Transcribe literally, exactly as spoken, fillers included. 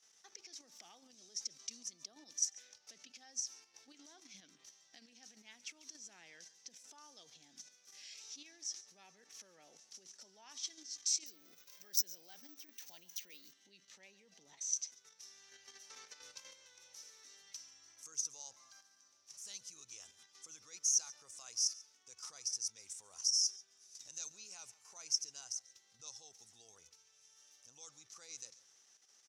Not because we're following a list of do's and don'ts, but because we love him and we have a natural desire to follow him. Here's Robert Furrow with Colossians two, verses eleven through twenty-three. We pray you're blessed. First of all, thank you again for the great sacrifice that Christ has made for us, and that we have Christ in us, the hope of glory. And Lord, we pray that